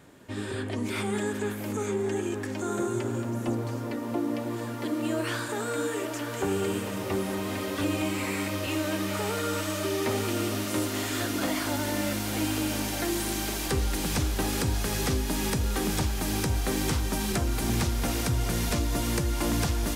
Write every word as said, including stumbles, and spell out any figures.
I never fully closed when your heart beat. Hear your voice, my heart beats.